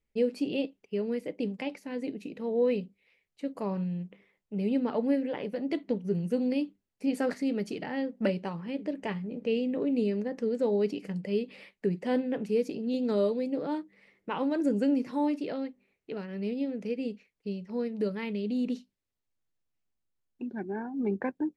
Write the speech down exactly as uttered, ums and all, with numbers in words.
Yêu chị ấy, thì ông ấy sẽ tìm cách xoa dịu chị thôi. Chứ còn nếu như mà ông ấy lại vẫn tiếp tục dửng dưng ấy, thì sau khi mà chị đã bày tỏ hết tất cả những cái nỗi niềm các thứ rồi, chị cảm thấy tủi thân, thậm chí là chị nghi ngờ ông ấy nữa, mà ông vẫn dửng dưng thì thôi chị ơi. Chị bảo là nếu như thế thì thì thôi đường ai nấy đi đi. Không thật á, mình cất á.